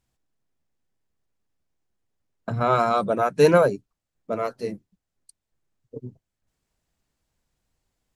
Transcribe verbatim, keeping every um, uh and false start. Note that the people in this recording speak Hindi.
हाँ हाँ, बनाते हैं ना भाई, बनाते हैं।